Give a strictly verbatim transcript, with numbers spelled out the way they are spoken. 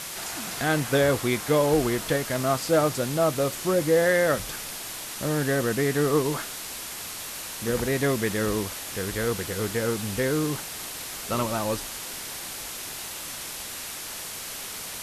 And there we go, we've taken ourselves another frigate. Oh, doobity-doo. Doobity-dooby-doo. Doo-dooby-doo-doo-doo. Don't know what that was.